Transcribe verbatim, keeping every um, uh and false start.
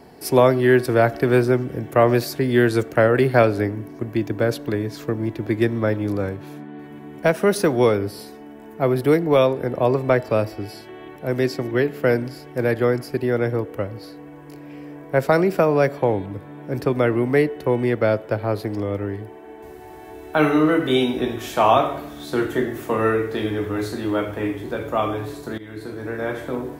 Its long years of activism and promised three years of priority housing would be the best place for me to begin my new life. At first it was. I was doing well in all of my classes. I made some great friends and I joined City on a Hill Press. I finally felt like home until my roommate told me about the housing lottery. I remember being in shock, searching for the university webpage that promised three years of international